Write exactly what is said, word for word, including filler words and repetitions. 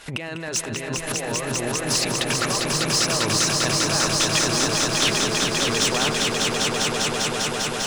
Again, as the day before, the words seemed to cross themselves and fast to